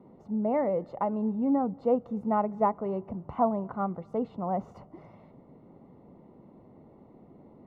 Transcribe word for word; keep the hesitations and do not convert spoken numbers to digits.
marriage. I mean, you know Jake, he's not exactly a compelling conversationalist.